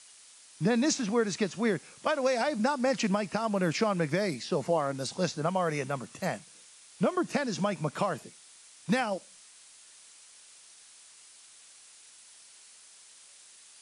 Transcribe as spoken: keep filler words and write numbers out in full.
Then this is where this gets weird. By the way, I have not mentioned Mike Tomlin or Sean McVay so far on this list, and I'm already at number ten. Number ten is Mike McCarthy. Now,